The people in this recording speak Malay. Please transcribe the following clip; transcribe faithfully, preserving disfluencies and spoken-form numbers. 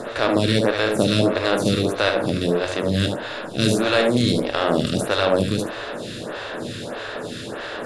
Kamaria kata salam, kenal suara Ustaz. Alhamdulillah, saya banyak. Azulani, uh, Assalamualaikum.